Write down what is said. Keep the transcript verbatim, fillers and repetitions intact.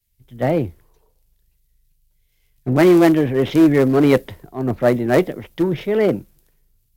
today. And when you went to receive your money at, on a Friday night, it was two shilling.